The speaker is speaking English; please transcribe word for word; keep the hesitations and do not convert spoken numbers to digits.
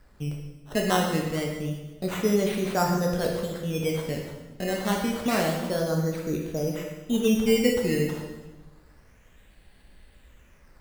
said Margaret vaguely, as soon as she saw him approaching from the distance, and a happy smile shone on her sweet face, even through the tears.